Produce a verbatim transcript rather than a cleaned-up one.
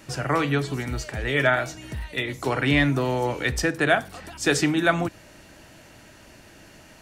desarrollo, subiendo escaleras, eh, corriendo, etcétera, se asimila mucho